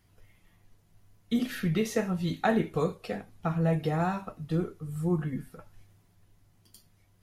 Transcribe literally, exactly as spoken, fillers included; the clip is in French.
Il fut desservi à l'époque par la gare de Woluwe.